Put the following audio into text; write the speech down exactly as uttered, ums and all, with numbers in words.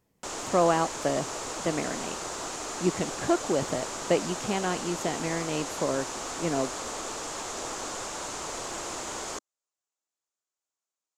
throw out the, the marinade. You can cook with it, but you cannot use that marinade for, you know,